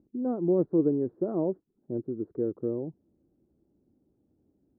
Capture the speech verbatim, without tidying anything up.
"Not more so than yourself," answered the Scarecrow.